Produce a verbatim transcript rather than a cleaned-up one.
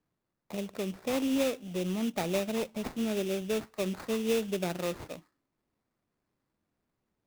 El concello de Montalegre es uno de los dos concellos de Barroso.